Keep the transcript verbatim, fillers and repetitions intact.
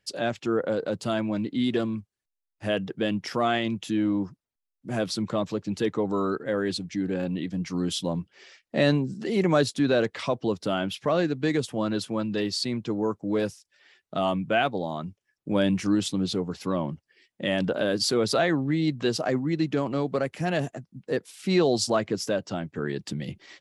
after a, a time when Edom had been trying to have some conflict and take over areas of Judah and even Jerusalem. And the Edomites do that a couple of times. Probably the biggest one is when they seem to work with um, Babylon when Jerusalem is overthrown. And uh, so as I read this, I really don't know, but I kind of, it feels like it's that time period to me.